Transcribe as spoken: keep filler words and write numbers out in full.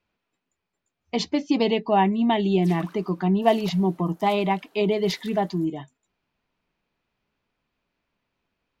Espezie bereko animalien arteko kanibalismo portaerak ere deskribatu dira.